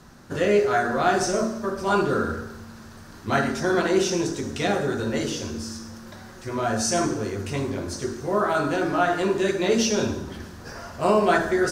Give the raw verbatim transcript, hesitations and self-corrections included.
Today I rise up for plunder. My determination is to gather the nations to my assembly of kingdoms, to pour on them my indignation. Oh, my fierce